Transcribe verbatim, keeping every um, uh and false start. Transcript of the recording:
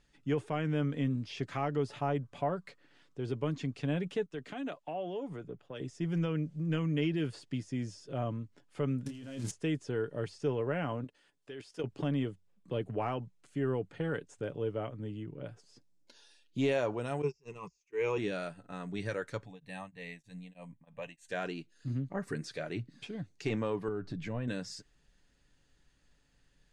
You'll find them in Chicago's Hyde Park. There's a bunch in Connecticut. They're kind of all over the place, even though no native species um, from the United States are, are still around. There's still plenty of like wild feral parrots that live out in the U S. Yeah, when I was in Australia, um, we had our couple of down days, and, you know, my buddy Scotty, mm-hmm. our friend Scotty, sure. came over to join us.